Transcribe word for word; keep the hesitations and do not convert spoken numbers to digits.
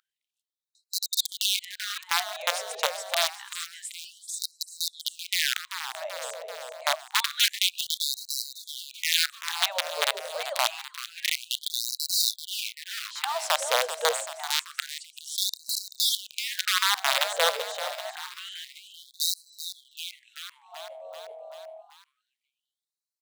How to use this to explain this. I'm able to breathe freely. She also says this